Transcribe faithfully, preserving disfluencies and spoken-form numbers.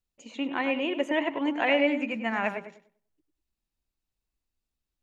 شيرين ايا ليل، بس انا بحب اغنيه ايا ليل دي جدا على فكره.